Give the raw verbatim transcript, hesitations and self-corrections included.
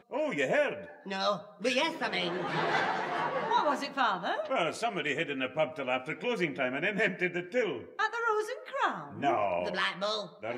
Oh, you heard? No, but yes, I mean. What was it, Father? Well, somebody hid in the pub till after closing time and then emptied the till. At the Rose and Crown? No. The Black Bull? The